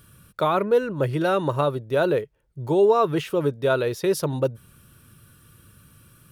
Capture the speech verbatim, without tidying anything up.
Carmel महिला महाविद्यालय गोवा विश्वविद्यालय से संबद्ध